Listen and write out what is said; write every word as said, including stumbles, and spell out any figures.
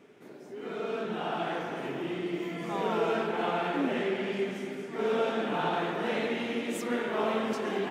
Good night, ladies. Good night, ladies. Good night, ladies. We're going to